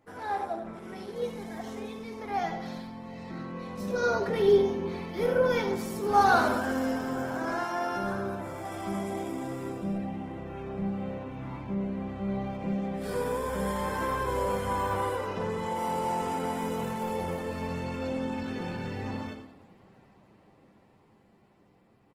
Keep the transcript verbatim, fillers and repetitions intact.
Слава Україні, нашої не треба. Слава Україні, героям слава!